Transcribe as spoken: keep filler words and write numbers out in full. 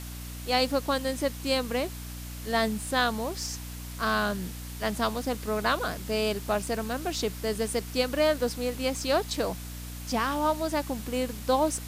Y ahí fue cuando en septiembre lanzamos um, lanzamos el programa del Parcero Membership. Desde septiembre del dos mil dieciocho ya vamos a cumplir dos